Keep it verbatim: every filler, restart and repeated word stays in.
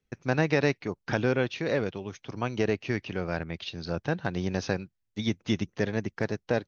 Etmene gerek yok. Kalori açığı evet oluşturman gerekiyor kilo vermek için zaten. Hani yine sen yed- yediklerine dikkat et